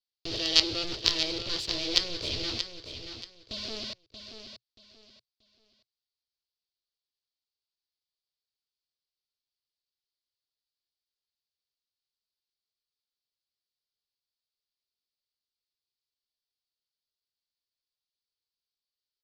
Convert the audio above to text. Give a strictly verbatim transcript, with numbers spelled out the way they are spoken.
controlarlo a ver más adelante, ¿no?